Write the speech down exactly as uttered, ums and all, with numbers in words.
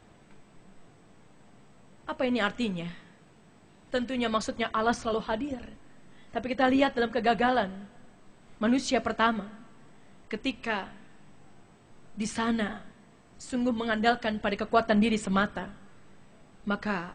Apa ini artinya? Tentunya maksudnya Allah selalu hadir. Tapi kita lihat dalam kegagalan manusia pertama, ketika di sana sungguh mengandalkan pada kekuatan diri semata, maka